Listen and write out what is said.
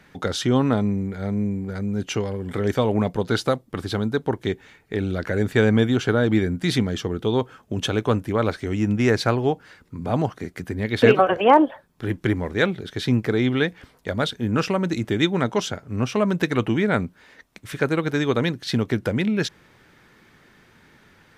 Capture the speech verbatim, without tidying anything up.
ocasión han, han, han hecho, han realizado alguna protesta precisamente porque la carencia de medios era evidentísima y sobre todo un chaleco antibalas que hoy en día es algo, vamos, que, que tenía que ser primordial. Pri, primordial, es que es increíble y además no solamente, y te digo una cosa, no solamente que lo tuvieran, fíjate lo que te digo también, sino que también les